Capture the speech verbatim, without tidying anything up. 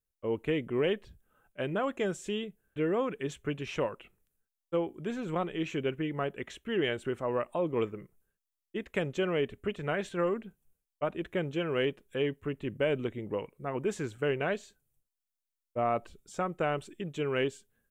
Okay, great. And now we can see the road is pretty short. So this is one issue that we might experience with our algorithm. It can generate a pretty nice road, but it can generate a pretty bad looking road. Now this is very nice, but sometimes it generates